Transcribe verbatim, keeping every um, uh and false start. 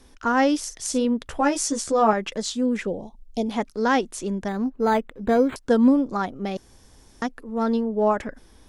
eyes seemed twice as large as usual and had lights in them like those the moonlight made, like running water.